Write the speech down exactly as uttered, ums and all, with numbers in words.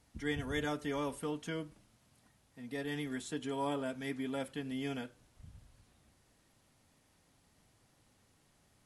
Drain it right out the oil fill tube and get any residual oil that may be left in the unit.